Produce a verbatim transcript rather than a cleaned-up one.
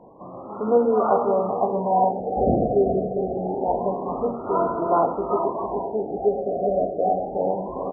For me, as a, as a man, it's really, really like making history, if you like, because it's a completely different image, therefore.